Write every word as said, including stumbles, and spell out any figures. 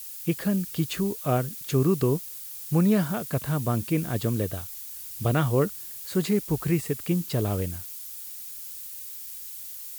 ᱤᱠᱷᱟᱹᱱ ᱠᱤᱪᱷᱩ ᱟᱨ ᱪᱳᱨᱩ ᱫᱚ ᱢᱩᱱᱤᱭᱟᱹᱼᱟᱜ ᱠᱟᱛᱷᱟ ᱵᱟᱝᱠᱤᱱ ᱟᱸᱡᱚᱢ ᱞᱮᱫᱼᱟ ᱾ ᱵᱟᱱᱟ ᱦᱚᱲ ᱥᱚᱡᱷᱮ ᱯᱩᱠᱷᱨᱤ ᱥᱮᱫ ᱠᱤᱱ ᱪᱟᱞᱟᱣ ᱮᱱᱟ ᱾